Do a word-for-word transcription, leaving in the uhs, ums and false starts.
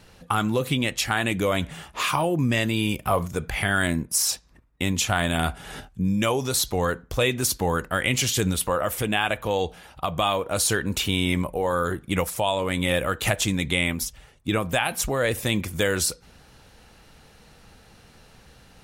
I'm looking at China going, how many of the parents in China know the sport, played the sport, are interested in the sport, are fanatical about a certain team or, you know, following it or catching the games. You know, that's where I think there's